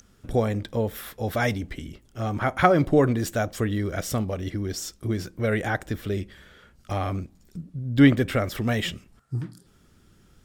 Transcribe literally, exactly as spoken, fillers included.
point of, of I D P. Um, how, how important is that for you as somebody who is who is very actively um, doing the transformation? Mm-hmm.